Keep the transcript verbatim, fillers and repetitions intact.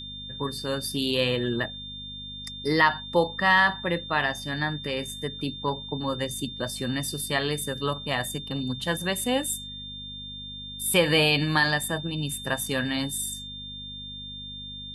recursos y el, la poca preparación ante este tipo como de situaciones sociales es lo que hace que muchas veces se den malas administraciones